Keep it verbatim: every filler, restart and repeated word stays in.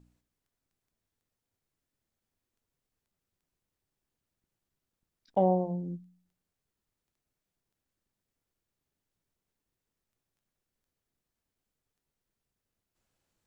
어,